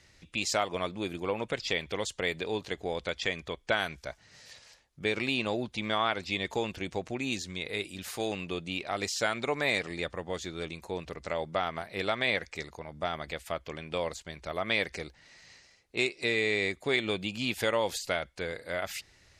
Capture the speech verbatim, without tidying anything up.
I P salgono al due virgola uno per cento, lo spread oltre quota centottanta. Berlino, ultimo argine contro i populismi, e il fondo di Alessandro Merli a proposito dell'incontro tra Obama e la Merkel, con Obama che ha fatto l'endorsement alla Merkel, e eh, quello di Guy Verhofstadt eh,